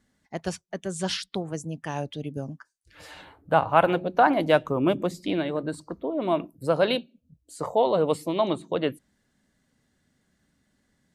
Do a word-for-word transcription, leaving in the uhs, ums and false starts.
Это, это за що возникають у ребенка? Да, гарне питання, дякую. Ми постійно його дискутуємо. Взагалі, психологи в основному сходять